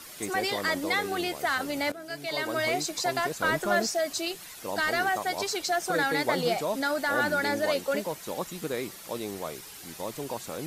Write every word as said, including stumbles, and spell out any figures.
अज्ञान मुलीचा विनयभंग केल्यामुळे शिक्षकास पाच वर्षाची कारावासाची शिक्षा सुनावण्यात आली आहे. नऊ दहा दोन हजार एकोणीस